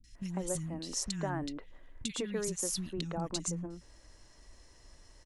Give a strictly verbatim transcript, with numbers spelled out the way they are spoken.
I listened, stunned, to Theriese's sweet dogmatism.